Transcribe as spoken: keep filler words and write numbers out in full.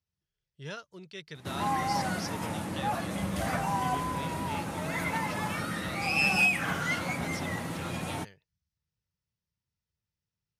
यह उनके किरदार की सबसे बड़ी कैफियत है।